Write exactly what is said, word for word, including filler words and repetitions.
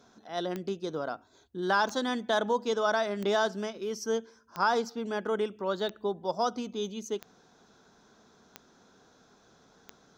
L and T के द्वारा, Larsen and turbo के द्वारा इंडियाज़ में इस high speed metro rail project को बहुत ही तेज़ी से